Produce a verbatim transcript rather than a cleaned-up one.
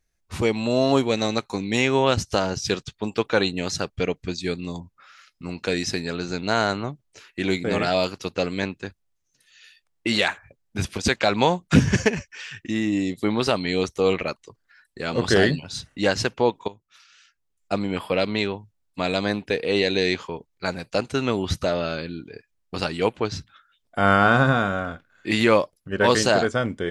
Fue muy buena onda conmigo, hasta cierto punto cariñosa, pero pues yo no, nunca di señales de nada, ¿no? Y lo Sí. ignoraba totalmente. Y ya, después se calmó y fuimos amigos todo el rato. Ok. Llevamos años. Y hace poco, a mi mejor amigo, malamente, ella le dijo, la neta, antes me gustaba el, eh, o sea, yo pues. Ah, Y yo, mira o qué sea, interesante.